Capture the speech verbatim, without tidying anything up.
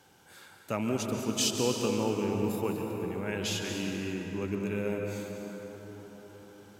тому, что хоть что-то новое выходит, понимаешь? И благодаря